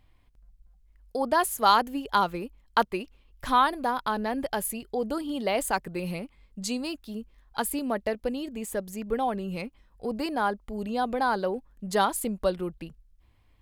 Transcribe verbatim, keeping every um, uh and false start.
ਉਹਦਾ ਸਵਾਦ ਵੀ ਆਵੇ ਅਤੇ ਖਾਣ ਦਾ ਆਨੰਦ ਅਸੀਂ ਉਦੋਂ ਹੀ ਲੈ ਸਕਦੇ ਹੈ ਜਿਵੇਂ ਕਿ ਅਸੀਂ ਮਟਰ ਪਨੀਰ ਦੀ ਸਬਜ਼ੀ ਬਣਾਉਣੀ ਹੈ ਉਹਦੇ ਨਾਲ ਪੂਰੀਆਂ ਬਣਾ ਲਓ ਜਾਂ ਸਿੰਪਲ ਰੋਟੀ